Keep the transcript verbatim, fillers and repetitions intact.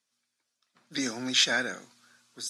The only shadow was